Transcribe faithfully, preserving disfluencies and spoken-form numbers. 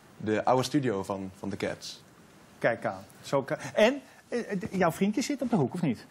de oude studio van, van de Cats. Kijk aan. Zo kan... En uh, jouw vriendje zit op de hoek, of niet?